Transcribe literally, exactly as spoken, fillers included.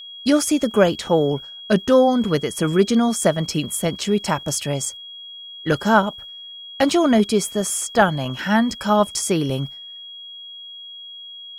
you'll see the Great Hall, adorned with its original seventeenth century tapestries. Look up, and you'll notice the stunning hand-carved ceiling